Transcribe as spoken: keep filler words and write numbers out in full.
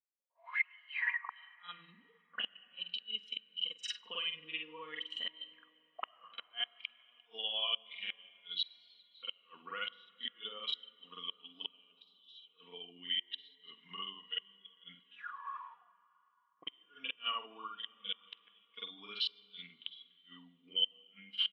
Um, I do think it's going to be worth it. Log has rescued us over the last several weeks of moving, and now we're going to take a listen to one